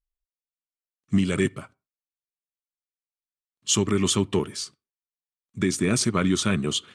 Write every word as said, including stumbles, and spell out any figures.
Milarepa. Sobre los autores. Desde hace varios años,